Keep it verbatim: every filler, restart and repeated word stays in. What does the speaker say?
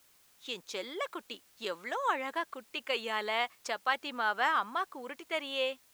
என் செல்ல குட்டி, எவ்ளோ அழகா குட்டி கையால சப்பாத்தி மாவ அம்மாக்கு உருட்டி தரியே.